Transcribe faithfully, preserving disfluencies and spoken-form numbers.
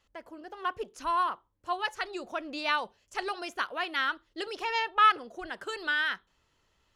แต่คุณก็ต้องรับผิดชอบเพราะว่าฉันอยู่คนเดียวฉันลงไปสระว่ายน้ำแล้วมีแค่แม่บ้านของคุณอ่ะขึ้นมา